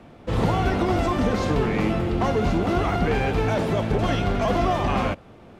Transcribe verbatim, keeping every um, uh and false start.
Chronicles of history are as rapid as the blink of an eye.